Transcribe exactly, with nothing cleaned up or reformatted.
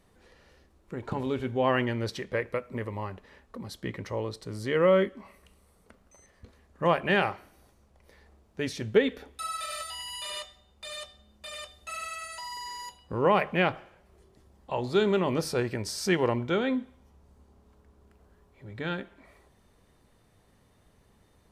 Very convoluted wiring in this jetpack, but never mind. Got my speed controllers to zero. Right, now, these should beep. Right, now, I'll zoom in on this so you can see what I'm doing. Here we go.